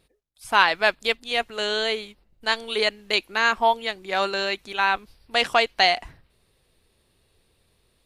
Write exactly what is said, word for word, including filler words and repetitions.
สายแบบเงียบๆเลยนั่งเรียนเด็กหน้าห้องอย่างเดียวเลยกีฬาไม่ค่อยแตะ